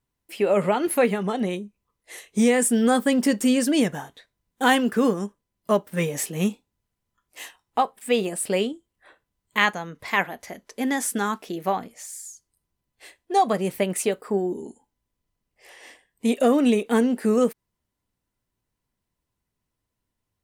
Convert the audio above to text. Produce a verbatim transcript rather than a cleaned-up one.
If you run for your money, he has nothing to tease me about. I'm cool, obviously. Obviously, Adam parroted in a snarky voice. Nobody thinks you're cool. The only uncool